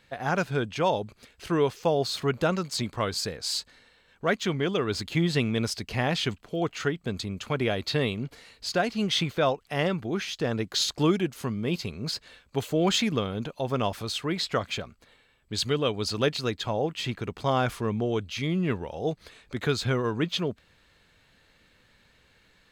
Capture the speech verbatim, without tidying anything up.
out of her job through a false redundancy process. Rachel Miller is accusing Minister Cash of poor treatment in twenty eighteen, stating she felt ambushed and excluded from meetings before she learned of an office restructure. Miz Miller was allegedly told she could apply for a more junior role because her original